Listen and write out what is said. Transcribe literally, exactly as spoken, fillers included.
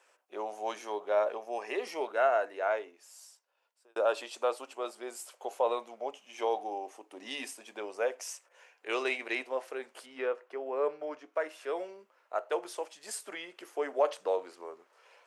Eu vou jogar, eu vou rejogar, aliás. A gente nas últimas vezes ficou falando um monte de jogo futurista, de Deus Ex. Eu lembrei de uma franquia que eu amo de paixão até a Ubisoft destruir, que foi Watch Dogs, mano.